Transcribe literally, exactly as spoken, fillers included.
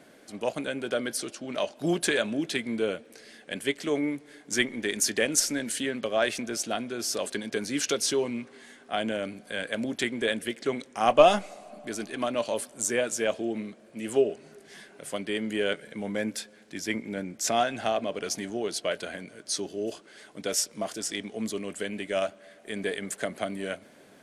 Am Wochenende damit zu tun, auch gute, ermutigende Entwicklungen, sinkende Inzidenzen in vielen Bereichen des Landes, auf den Intensivstationen eine äh, ermutigende Entwicklung, aber wir sind immer noch auf sehr, sehr hohem Niveau, von dem wir im Moment die sinkenden Zahlen haben, aber das Niveau ist weiterhin zu hoch und das macht es eben umso notwendiger in der Impfkampagne